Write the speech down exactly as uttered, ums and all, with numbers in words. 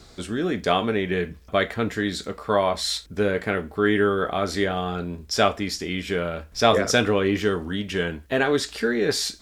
was really dominated by countries across the kind of greater ASEAN, Southeast Asia, South yeah. and Central Asia region. And I was curious,